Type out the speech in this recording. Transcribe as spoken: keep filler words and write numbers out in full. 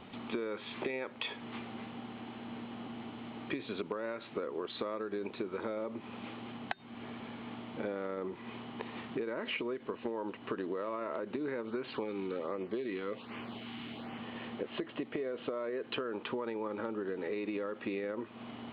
uh, stamped pieces of brass that were soldered into the hub. Um, it actually performed pretty well. I, I do have this one on video. At sixty P S I, it turned twenty-one eighty R P M.